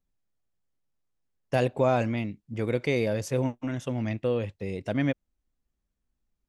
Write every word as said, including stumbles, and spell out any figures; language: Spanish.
Tal cual, men. Yo creo que a veces uno en esos momentos, este, también me